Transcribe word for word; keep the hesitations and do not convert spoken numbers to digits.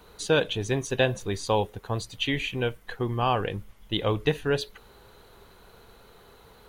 Researchers incidentally solved the constitution of coumarin, the odoriferous